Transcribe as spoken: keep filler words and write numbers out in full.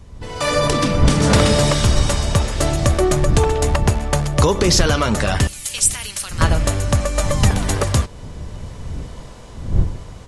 COPE Salamanca. Estar informado.